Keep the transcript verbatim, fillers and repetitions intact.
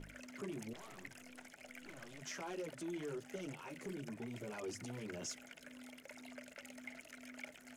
pretty warm. You know, you try to do your thing. I couldn't even believe that I was doing this.